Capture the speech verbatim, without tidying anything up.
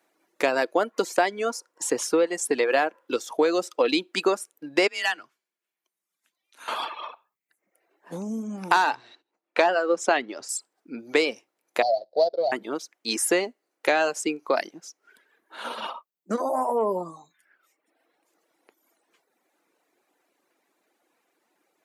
¿Cada cuántos años se suele celebrar los Juegos Olímpicos de verano? Mm. A. Cada dos años. B. Cada cuatro años. Y C. Cada cinco años. No.